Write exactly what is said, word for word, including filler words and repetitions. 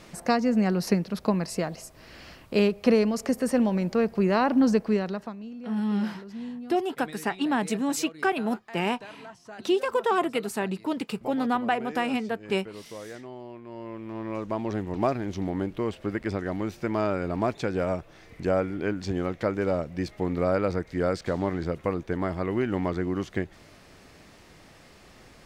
las calles ni a los centros comerciales. Eh, creemos que este es el momento de cuidarnos, de cuidar la familia, de cuidar los niños. とにかくさ、今自分をしっかり持って、聞いたことあるけどさ、離婚って結婚の何倍も大変だって。Pero todavía no no no nos vamos a informar. En su momento, después de que salgamos de este tema de la marcha, ya ya el, el señor alcalde la, dispondrá de las actividades que vamos a realizar para el tema de Halloween. Lo más seguro es que